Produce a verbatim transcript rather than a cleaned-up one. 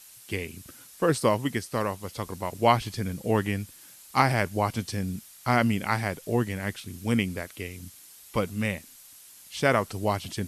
game. First off, we could start off by talking about Washington and Oregon. I had Washington, I mean, I had Oregon actually winning that game. But man, shout out to Washington